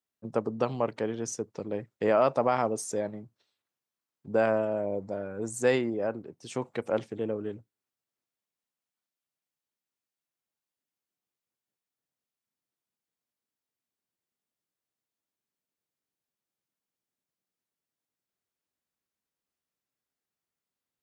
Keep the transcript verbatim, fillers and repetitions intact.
انت بتدمر كارير الست ولا ايه؟ هي اه تبعها بس يعني. ده ده ازاي قال تشك في ألف ليلة وليلة؟